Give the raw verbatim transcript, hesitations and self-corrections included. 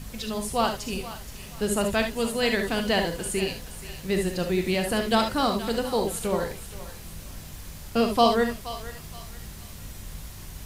Regional SWAT team. The suspect was later found dead at the scene. Visit W B S M dot com for the full story. Oh, Fall River.